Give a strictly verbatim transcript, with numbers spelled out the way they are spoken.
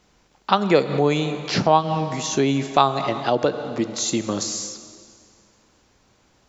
Ang Yoke Mooi, Chuang Hsueh Fang, and Albert Winsemius.